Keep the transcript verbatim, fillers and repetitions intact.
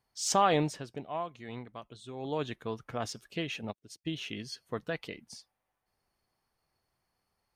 Science has been arguing about the zoological classification of the species for decades.